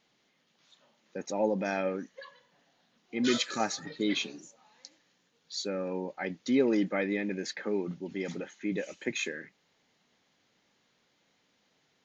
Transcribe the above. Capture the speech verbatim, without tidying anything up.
that's all about image classification. So ideally, by the end of this code, we'll be able to feed it a picture